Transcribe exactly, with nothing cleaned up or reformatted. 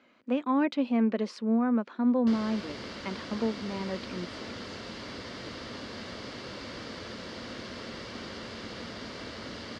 They are to him but a swarm of humble-minded and humble-mannered insects.